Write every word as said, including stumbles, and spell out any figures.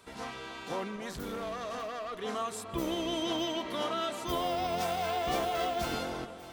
Con mis lágrimas tu corazón